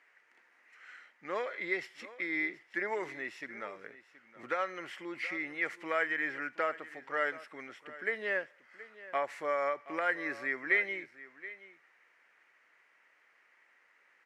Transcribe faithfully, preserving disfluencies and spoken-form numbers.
Но есть и тревожные сигналы. В данном случае не в плане результатов украинского наступления, а в плане заявлений